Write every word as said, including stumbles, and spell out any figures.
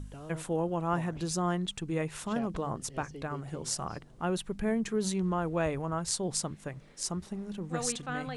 Therefore, what I had designed to be a final glance back down the hillside, I was preparing to resume my way when I saw something, something that arrested me.